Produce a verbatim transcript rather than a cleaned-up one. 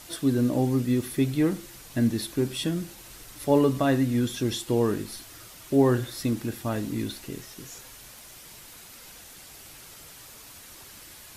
with an overview figure and description, followed by the user stories or simplified use cases.